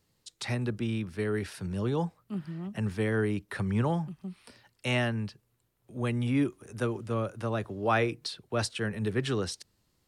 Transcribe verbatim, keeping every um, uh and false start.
tend to be very familial mm-hmm. and very communal. Mm-hmm. And when you, the, the, the like white Western individualist